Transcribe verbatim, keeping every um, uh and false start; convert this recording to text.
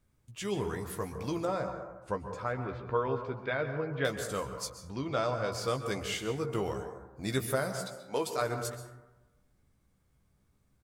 Jewelry from Blue Nile. From timeless pearls to dazzling gemstones, Blue Nile has something she'll adore. Need it fast? Most items...